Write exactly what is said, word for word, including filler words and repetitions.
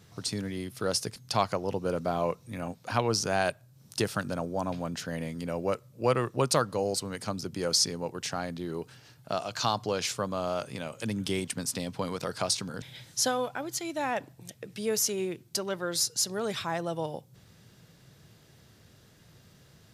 opportunity for us to talk a little bit about, you know, how was that different than a one-on-one training? You know, what what are what's our goals when it comes to B O C and what we're trying to uh, accomplish from a, you know, an engagement standpoint with our customers? So I would say that B O C delivers some really high-level